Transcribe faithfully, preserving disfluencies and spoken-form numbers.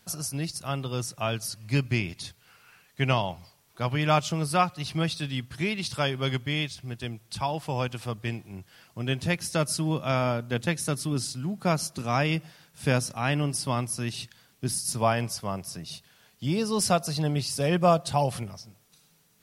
Das ist nichts anderes als Gebet. Genau. Gabriela hat schon gesagt, ich möchte die Predigtreihe über Gebet mit dem Taufe heute verbinden. Und den Text dazu, äh, der Text dazu ist Lukas drei, Vers einundzwanzig bis zweiundzwanzig. Jesus hat sich nämlich selber taufen lassen.